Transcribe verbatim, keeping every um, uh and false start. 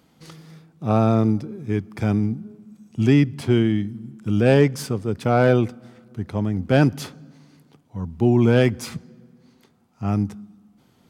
and it can lead to the legs of the child becoming bent or bow-legged, and